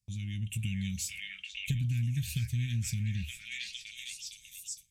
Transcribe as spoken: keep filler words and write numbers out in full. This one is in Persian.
تو دنیاست که به دلیل خطای انسانی رخ